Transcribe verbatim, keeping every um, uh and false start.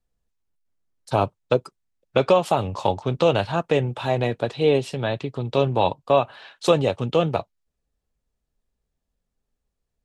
ครับแล้วกแล้วก็ฝั่งของคุณต้นอะถ้าเป็นภายในประเทศใช่ไหมที่คุณต้นบอกก็ส่วนใหญ่คุณต้นแบบ